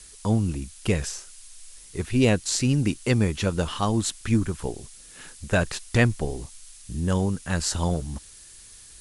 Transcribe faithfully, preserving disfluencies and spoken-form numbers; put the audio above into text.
Only guess. If he had seen the image of the house beautiful, that temple known as home,